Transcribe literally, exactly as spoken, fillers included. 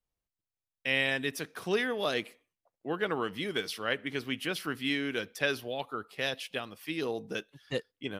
And it's a clear, like, we're going to review this, right? Because we just reviewed a Tez Walker catch down the field that, that you know,